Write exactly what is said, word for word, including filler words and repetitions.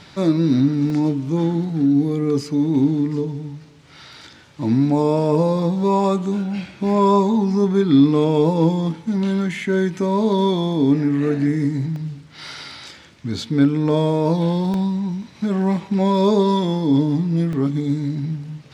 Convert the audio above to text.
عبده ورسوله أما بعد أعوذ بالله من الشيطان الرجيم بسم الله الرحمن الرحيم